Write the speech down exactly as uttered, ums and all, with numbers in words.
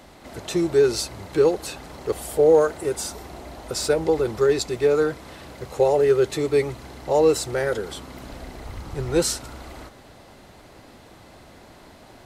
The tube is built before it's assembled and brazed together. The quality of the tubing, all this matters. In this